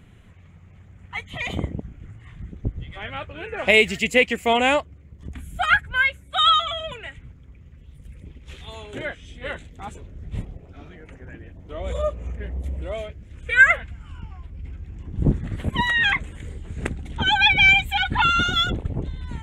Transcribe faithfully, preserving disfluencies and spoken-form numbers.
I can't. Climb out the window. Hey, did you take your phone out? Fuck my phone! Oh, here, shit. Here. Awesome. I don't think that's a good idea. Throw it. Here, throw it. Here.